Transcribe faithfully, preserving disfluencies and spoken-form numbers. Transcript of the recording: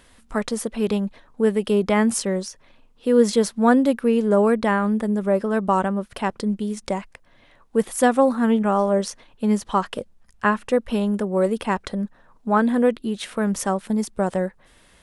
participating with the gay dancers, he was just one degree lower down than the regular bottom of Captain B's deck, with several hundred dollars in his pocket, after paying the worthy captain one hundred each for himself and his brother.